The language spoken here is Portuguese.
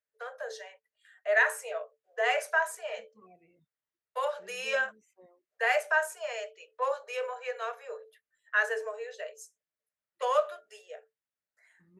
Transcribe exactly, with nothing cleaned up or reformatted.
tanta gente. Era assim, ó, dez pacientes por dia, dez pacientes por dia, morria nove e oito. Às vezes morria os dez. Todo dia.